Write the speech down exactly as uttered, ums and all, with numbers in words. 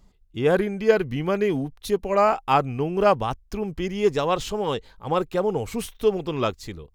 Air ইণ্ডিয়ার বিমানে উপচে পড়া আর নোংরা বাথরুম পেরিয়ে যাওয়ার সময় আমার কেমন অসুস্থ মতো লাগছিল।